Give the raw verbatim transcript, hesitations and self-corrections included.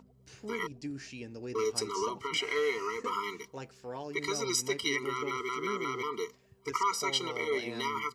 pretty douchey in the way they hide stuff. Area right behind it. Like, for all you because know, you might be able to go through this coral and